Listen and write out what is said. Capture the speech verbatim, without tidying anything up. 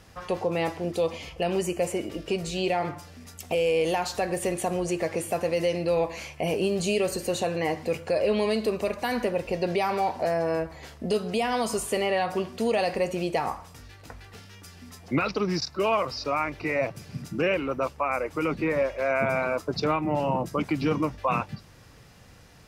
come appunto la musica che gira, eh, l'hashtag senza musica che state vedendo eh, in giro sui social network. È un momento importante perché dobbiamo, eh, dobbiamo sostenere la cultura e la creatività. Un altro discorso anche bello da fare, quello che eh, facevamo qualche giorno fa,